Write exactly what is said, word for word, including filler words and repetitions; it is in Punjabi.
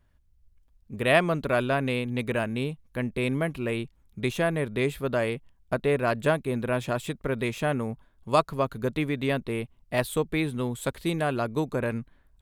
ਗ੍ਰਹਿ ਮੰਤਰਾਲਾ ਨੇ ਨਿਗਰਾਨੀ ਕੰਟੇਨਮੈਂਟ ਲਈ ਦਿਸ਼ਾ ਨਿਰਦੇਸ਼ ਵਧਾਏ ਅਤੇ ਰਾਜਾਂ ਕੇਂਦਰ ਸ਼ਾਸਿਤ ਪ੍ਰਦੇਸ਼ਾਂ ਨੂੰ ਵੱਖ ਵੱਖ ਗਤੀਵਿਧੀਆਂ ਤੇ ਐੱਸਓਪੀਜ਼ ਨੂੰ ਸਖ਼ਤੀ ਨਾਲ ਲਾਗੂ ਕਰਨ